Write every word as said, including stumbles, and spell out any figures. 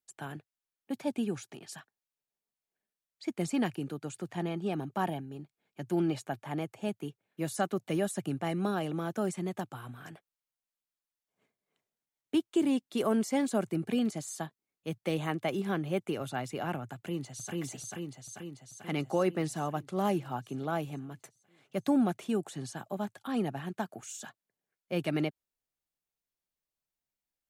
vastaan, nyt heti justiinsa. Sitten sinäkin tutustut häneen hieman paremmin ja tunnistat hänet heti, jos satutte jossakin päin maailmaa toisenne tapaamaan. Pikkiriikki on sen sortin prinsessa, ettei häntä ihan heti osaisi arvata prinsessaksi. Prinsessa, prinsessa, prinsessa, Hänen koipensa ovat laihaakin laihemmat, ja tummat hiuksensa ovat aina vähän takussa, eikä mene